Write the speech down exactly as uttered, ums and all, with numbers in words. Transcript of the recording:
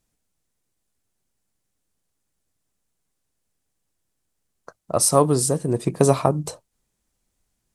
اصل هو بالذات ان في كذا حد